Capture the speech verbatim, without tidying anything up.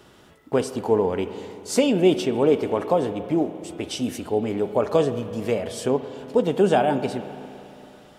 questi colori. Se invece volete qualcosa di più specifico, o meglio qualcosa di diverso, potete usare anche se